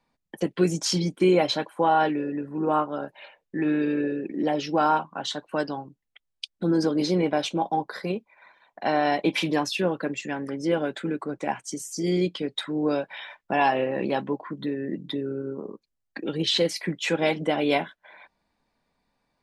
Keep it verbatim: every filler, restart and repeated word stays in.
cette positivité à chaque fois, le, le vouloir, euh, le, la joie à chaque fois dans, dans nos origines est vachement ancrée. Euh, et puis bien sûr, comme tu viens de le dire, tout le côté artistique, tout, euh, voilà, euh, il y a beaucoup de, de richesse culturelle derrière.